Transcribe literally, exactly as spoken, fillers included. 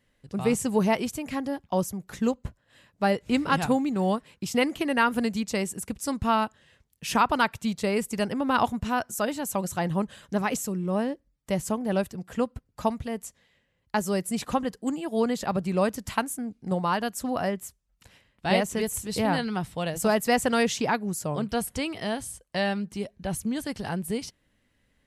Und war. Weißt du, woher ich den kannte? Aus dem Club. Weil im ja. Atomino, ich nenne keine Namen von den D Js, es gibt so ein paar Schabernack-D Js, die dann immer mal auch ein paar solcher Songs reinhauen. Und da war ich so, lol, der Song, der läuft im Club komplett, also jetzt nicht komplett unironisch, aber die Leute tanzen normal dazu, als Weil jetzt, jetzt, wir spielen ja. dann immer vor. Der so als wäre es der neue Chiago-Song. Und das Ding ist, ähm, die, das Musical an sich